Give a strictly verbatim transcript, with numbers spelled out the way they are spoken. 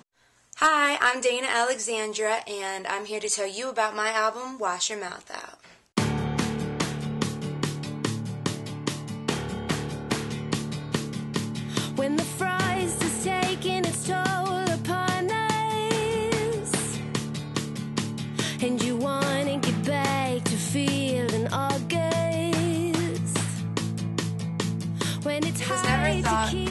Hi, I'm Dana Alexandra, and I'm here to tell you about my album, Wash Your Mouth Out. When the frost is taking its toll upon us, and you want to get back to feeling August, when it's hard to keep